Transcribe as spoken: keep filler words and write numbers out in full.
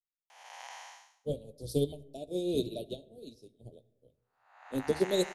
Bueno, entonces más tarde la llamo y seguimos hablando. Entonces me